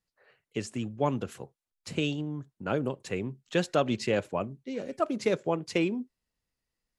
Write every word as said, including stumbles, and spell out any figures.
is the wonderful team. No, not team. Just W T F one. Yeah, W T F one team.